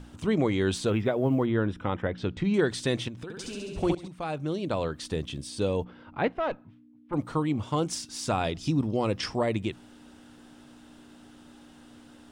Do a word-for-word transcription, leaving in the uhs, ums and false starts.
three more years, so he's got one more year in his contract. So two-year extension, thirteen point two five million dollars extension. So I thought from Kareem Hunt's side, he would want to try to get